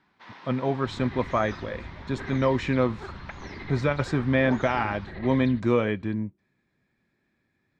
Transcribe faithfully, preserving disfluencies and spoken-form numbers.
an oversimplified way. Just the notion of possessive man bad, woman good, and